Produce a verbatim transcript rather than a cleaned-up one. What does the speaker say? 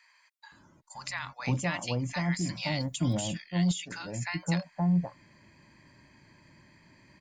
胡价为嘉靖三十四年中举人许可三甲。